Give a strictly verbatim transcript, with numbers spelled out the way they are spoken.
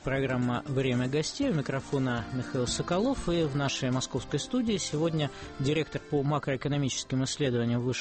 Программа «Время гостей». У микрофона Михаил Соколов. И в нашей московской студии сегодня директор по макроэкономическим исследованиям Высшей